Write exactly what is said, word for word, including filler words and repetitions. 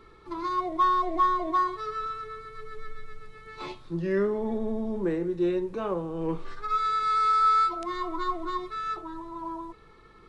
You maybe didn't go.